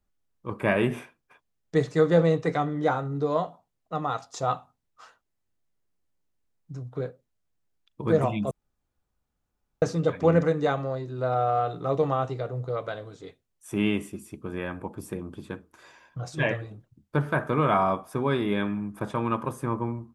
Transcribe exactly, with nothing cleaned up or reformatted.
Ok. perché ovviamente cambiando la marcia, dunque, però Oddio. adesso in Giappone Ok. prendiamo il- l'automatica, dunque va bene così, Sì, sì, sì, così è un po' più semplice. Beh, assolutamente. perfetto, allora se vuoi ehm, facciamo una prossima con-